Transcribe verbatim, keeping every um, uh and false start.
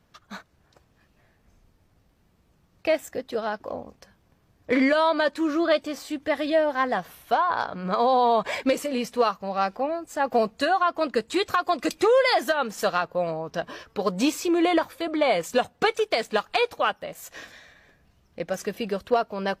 Qu'est-ce que tu racontes? L'homme a toujours été supérieur à la femme. Oh, mais c'est l'histoire qu'on raconte, ça, qu'on te raconte, que tu te racontes, que tous les hommes se racontent, pour dissimuler leur faiblesse, leur petitesse, leur étroitesse. Et parce que figure-toi qu'on a